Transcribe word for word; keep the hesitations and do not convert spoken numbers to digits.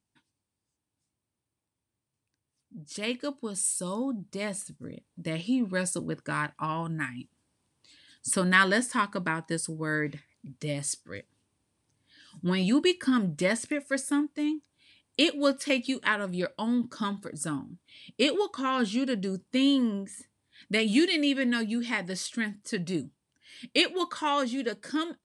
Jacob was so desperate that he wrestled with God all night. So now let's talk about this word desperate. When you become desperate for something, it will take you out of your own comfort zone. It will cause you to do things that you didn't even know you had the strength to do. It will cause you to come